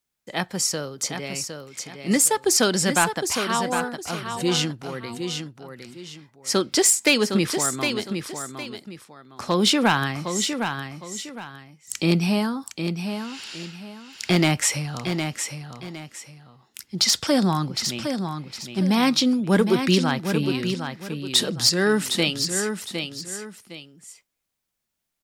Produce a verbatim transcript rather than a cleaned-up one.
episode today. Episode today. And this episode is about the power of vision boarding. Vision boarding. So just stay with me for a moment. Stay with me for a moment. Close your eyes. Close your eyes. Close your eyes. Inhale. Inhale. Inhale. And exhale. And exhale. And exhale. And just play along with me. Just play along with me. Imagine what it would be like for you to observe things. Observe things.